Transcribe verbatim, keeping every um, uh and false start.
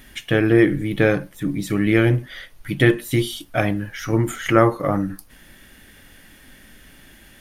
Stelle wieder zu isolieren, bietet sich ein Schrumpfschlauch an.